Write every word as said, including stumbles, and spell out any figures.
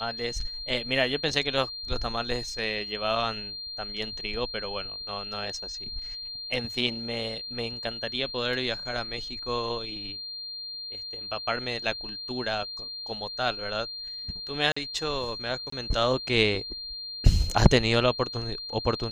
tamales. Eh, mira, yo pensé que los, los tamales eh, llevaban también trigo, pero bueno, no, no es así. En fin, me, me encantaría poder viajar a México y este, empaparme de la cultura co- como tal, ¿verdad? Tú me has dicho, me has comentado que has tenido la oportuni- oportunidad